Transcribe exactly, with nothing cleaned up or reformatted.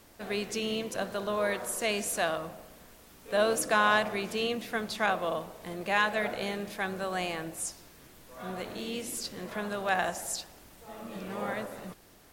The redeemed of the Lord say so. Those God redeemed from trouble and gathered in from the lands, from the east and from the west, the north